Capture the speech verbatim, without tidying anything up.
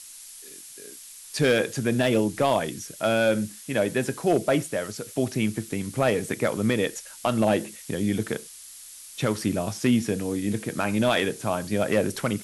to to the nail guys. Um, you know, there's a core base there of fourteen, fifteen players that get all the minutes. Unlike, you know, you look at Chelsea last season, or you look at Man United at times, you're like, yeah, there's twenty,